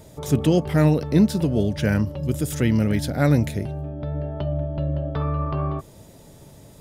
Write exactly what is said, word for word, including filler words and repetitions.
the door panel into the wall jamb with the three millimeter Allen key.